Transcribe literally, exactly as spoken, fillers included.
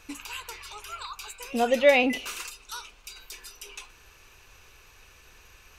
Another drink.